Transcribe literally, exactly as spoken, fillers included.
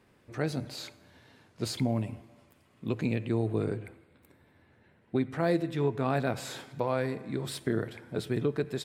presence this morning, looking at your word. We pray that you will guide us by your Spirit as we look at this